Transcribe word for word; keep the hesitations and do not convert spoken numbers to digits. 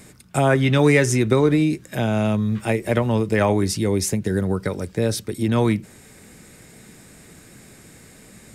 Uh, you know he has the ability. Um, I, I don't know that they always, you always think they're going to work out like this, but you know he